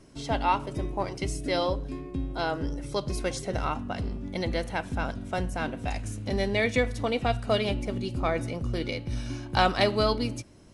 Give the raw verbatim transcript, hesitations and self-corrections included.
shut off, it's important to still um, flip the switch to the off button, and it does have fun, fun sound effects. And then there's your twenty-five coding activity cards included. Um, I will be